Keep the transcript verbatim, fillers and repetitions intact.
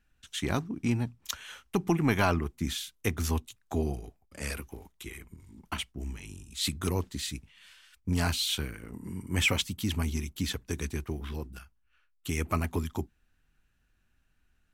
Ξιάδου είναι το πολύ μεγάλο της εκδοτικό έργο και ας πούμε η συγκρότηση μιας μεσοαστικής μαγειρικής από την δεκαετία του ογδόντα και η επανακωδικοποίηση